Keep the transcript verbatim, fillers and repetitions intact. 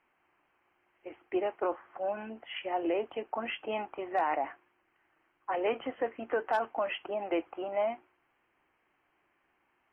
Respiră profund și alege conștientizarea. Alege să fii total conștient de tine